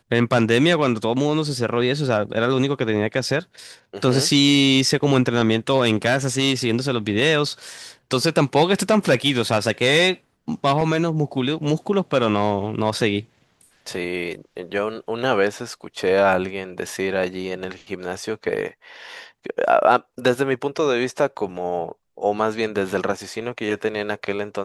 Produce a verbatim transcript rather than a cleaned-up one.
En pandemia, cuando todo el mundo se cerró y eso, o sea, era lo único que tenía que hacer. Entonces Ujú. sí hice como entrenamiento en casa, así, siguiéndose los videos. Entonces tampoco que esté tan flaquito, o sea, saqué más o menos músculo- músculos, pero no, no seguí. Sí, yo un- una vez escuché a alguien decir allí en el gimnasio que, que, a- a- desde mi punto de vista como, o más bien desde el raciocinio que yo tenía en aquel entonces,